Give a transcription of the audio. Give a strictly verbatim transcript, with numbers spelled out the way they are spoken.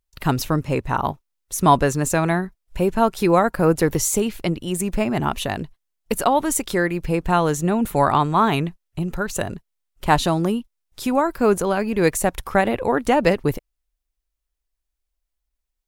comes from PayPal. Small business owner? PayPal Q R codes are the safe and easy payment option. It's all the security PayPal is known for online, in person. Cash only? Q R codes allow you to accept credit or debit with